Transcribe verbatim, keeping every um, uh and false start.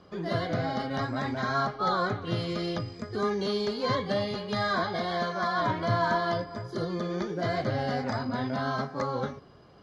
ரமணா போற்றி துணியடை ஞான வாழ்ந்தாள் சுந்தர ரமணா போற்றி.